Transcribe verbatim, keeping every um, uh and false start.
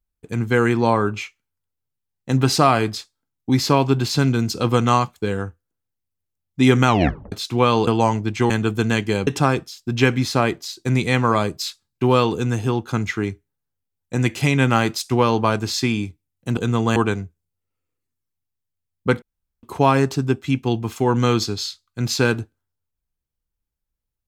and very large. And besides, we saw the descendants of Anak there. The Amalekites dwell along the Jordan of the Negev. The Hittites, the Jebusites, and the Amorites dwell in the hill country, and the Canaanites dwell by the sea and in the land of Jordan. But quieted the people before Moses, and said,